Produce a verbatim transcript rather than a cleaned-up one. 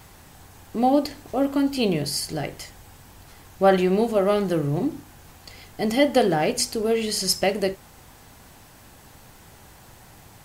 mode or continuous light, while you move around the room and head the lights to where you suspect the